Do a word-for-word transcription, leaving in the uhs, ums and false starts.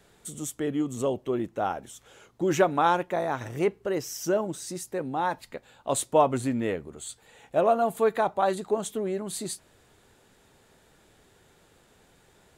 dos períodos autoritários, cuja marca é a repressão sistemática aos pobres e negros. Ela não foi capaz de construir um sistema